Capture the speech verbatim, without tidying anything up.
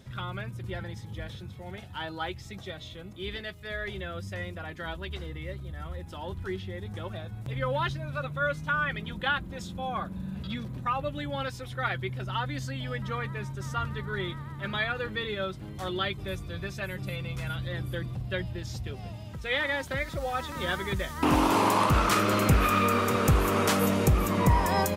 comments if you have any suggestions for me. I like suggestions. Even if they're, you know, saying that I drive like an idiot, you know, it's all appreciated. Go ahead. If you're watching this for the first time and you got this far, you probably want to subscribe because obviously you enjoyed this to some degree, and my other videos are like this. They're this entertaining and, and they're, they're this stupid. So yeah, guys, thanks for watching. You have a good day.